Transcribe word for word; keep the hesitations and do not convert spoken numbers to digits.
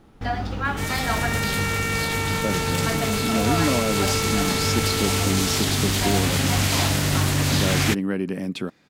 กำลังคิดว่าไม่น้องมันมันเป็นโชว์อะไร I was six foot three, six foot four, and I was getting ready to enter.